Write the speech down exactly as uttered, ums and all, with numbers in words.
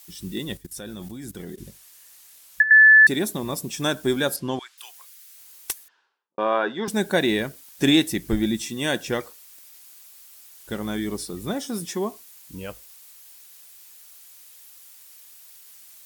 сегодняшний день официально выздоровели. Интересно, у нас начинают появляться новые топы. Южная Корея, третий по величине очаг коронавируса. Знаешь, из-за чего? Нет.